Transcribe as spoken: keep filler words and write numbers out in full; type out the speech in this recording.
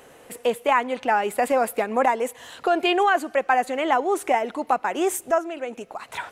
Este año el clavadista Sebastián Morales continúa su preparación en la búsqueda del Cupo a París dos mil veinticuatro.